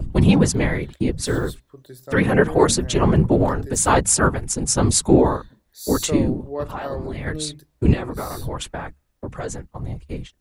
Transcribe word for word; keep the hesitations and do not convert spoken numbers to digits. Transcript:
When he was married, he observed three hundred horse of gentlemen born, besides servants, and some score or two of Highland lairds, who never got on horseback, were present on the occasion.